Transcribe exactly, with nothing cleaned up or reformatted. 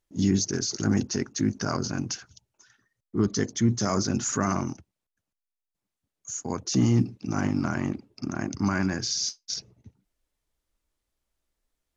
use this. Let me take two thousand. We'll take two thousand from fourteen thousand nine hundred ninety-nine minus